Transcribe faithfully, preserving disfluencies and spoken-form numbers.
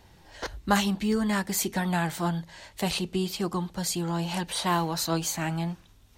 Mae hi'n byw'n agos i Gaernarfon, felly bydd hi o gwmpas i roi help llaw os oes angen.